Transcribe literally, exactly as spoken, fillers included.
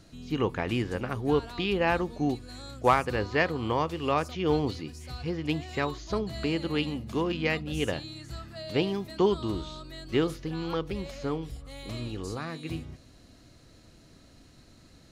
Se localiza na rua Pirarucu, quadra zero nove, lote onze, residencial São Pedro, em Goianira. Venham todos, Deus tem uma benção, um milagre